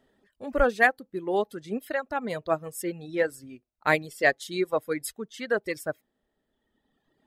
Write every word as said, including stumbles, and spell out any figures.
Um projeto piloto de enfrentamento à hanseníase. A iniciativa foi discutida terça-feira